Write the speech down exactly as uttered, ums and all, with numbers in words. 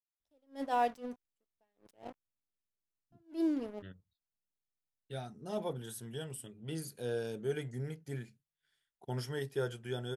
Kelime dağarcığım küçük bence. Bilmiyorum. Hı. Ya ne yapabilirsin biliyor musun? Biz e, böyle günlük dil konuşma ihtiyacı duyan